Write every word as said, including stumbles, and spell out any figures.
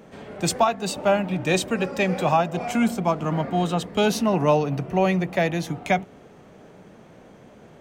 Despite this apparently desperate attempt to hide the truth about Ramaphosa's personal role in deploying the cadres who captured